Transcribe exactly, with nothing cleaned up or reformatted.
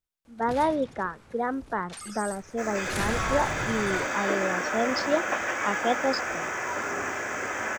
Va dedicar gran part de la seva infància i adolescència a aquest esport.